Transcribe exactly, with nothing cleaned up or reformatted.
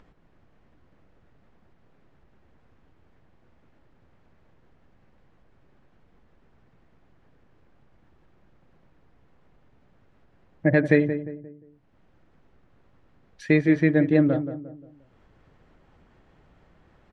Sí, sí, sí, sí, te entiendo.